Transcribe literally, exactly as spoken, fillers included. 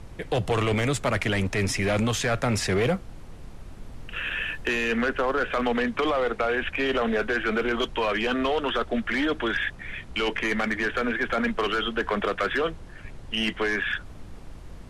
o por lo menos para que la intensidad no sea tan severa? Eh, hasta el momento la verdad es que la unidad de gestión de riesgo todavía no nos ha cumplido, pues lo que manifiestan es que están en procesos de contratación y pues